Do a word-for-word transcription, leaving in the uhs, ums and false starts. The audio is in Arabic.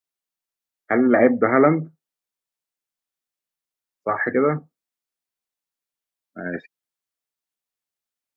هل اللعيب ده هالاند؟ صح كده؟ ماشي.